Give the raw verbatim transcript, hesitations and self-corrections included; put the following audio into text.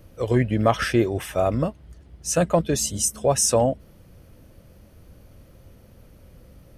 Rue du Marché aux Femmes, cinquante-six, trois cents